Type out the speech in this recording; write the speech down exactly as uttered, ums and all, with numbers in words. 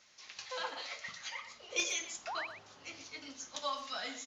Nicht ins Kopf, nicht ins Ohr beißen.